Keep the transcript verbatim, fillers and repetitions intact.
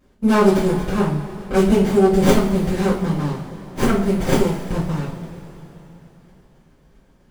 Now that you have come, I think you will do something to help Mama, something to save Papa.